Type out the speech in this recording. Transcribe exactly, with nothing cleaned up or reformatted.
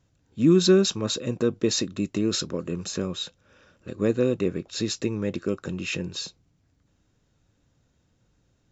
users must enter basic details about themselves, like whether they have existing medical conditions.